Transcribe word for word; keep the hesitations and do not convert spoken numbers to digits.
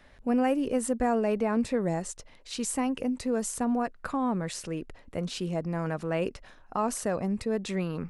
When Lady Isabel lay down to rest, she sank into a somewhat calmer sleep than she had known of late, also into a dream.